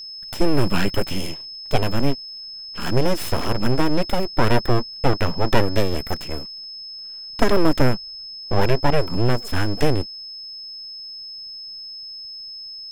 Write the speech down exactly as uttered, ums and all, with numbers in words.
किन्न भएको थिएँ, किनभने हामीलाई सहरभन्दा निकै परको एउटा होटल दिइएको थियो। तर म त वरिपरि घुम्न चाहन्थेँ नि।